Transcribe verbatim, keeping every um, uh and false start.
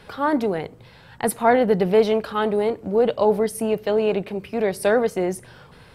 Conduent. As part of the division, Conduent would oversee affiliated computer services,